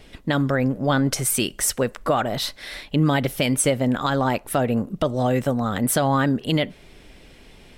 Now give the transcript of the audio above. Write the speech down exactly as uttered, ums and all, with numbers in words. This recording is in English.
numbering one to six. We've got it. In my defence, Evan, I like voting below the line. So I'm in it